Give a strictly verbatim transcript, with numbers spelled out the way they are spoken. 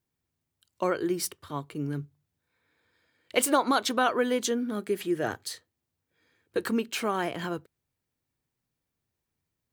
Or at least parking them. It's not much about religion, I'll give you that. But can we try and have a